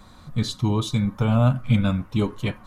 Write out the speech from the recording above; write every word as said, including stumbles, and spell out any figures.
estuvo centrada en Antioquia.